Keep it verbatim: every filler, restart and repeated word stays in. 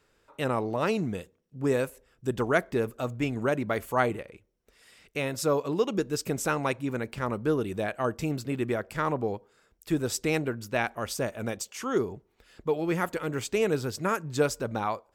in alignment with the directive of being ready by Friday. And so a little bit, this can sound like even accountability, that our teams need to be accountable to the standards that are set. And that's true. But what we have to understand is it's not just about